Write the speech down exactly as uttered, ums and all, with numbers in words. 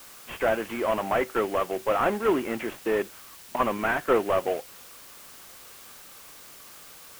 strategy on a micro level, but I'm really interested on a macro level.